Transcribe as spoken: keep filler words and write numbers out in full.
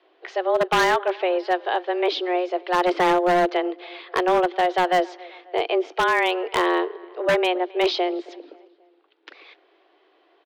Because of all the biographies of, of the missionaries of Gladys Aylward and, and all of those others, the inspiring uh, women of missions.